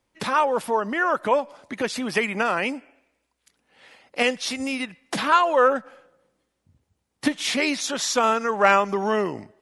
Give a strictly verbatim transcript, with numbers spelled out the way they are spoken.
power for a miracle because she was eighty-nine. And she needed power to chase her son around the room.